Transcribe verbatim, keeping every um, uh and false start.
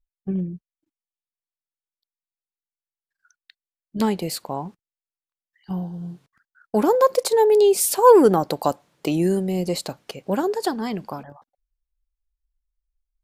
うん。ないですか？あー、オランダってちなみにサウナとかって有名でしたっけ？オランダじゃないのか、あれは。